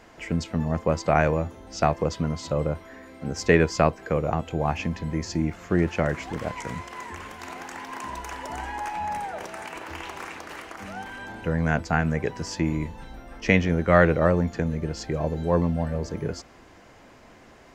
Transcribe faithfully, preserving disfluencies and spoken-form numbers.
Veterans from Northwest Iowa, Southwest Minnesota, and the state of South Dakota out to Washington, D C free of charge to the veteran. During that time, they get to see changing the guard at Arlington, they get to see all the war memorials, they get to